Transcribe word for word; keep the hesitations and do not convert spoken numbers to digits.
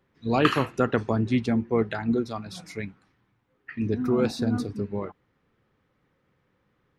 Light of that a bungee jumper dangles on a string, in the truest sense of the word.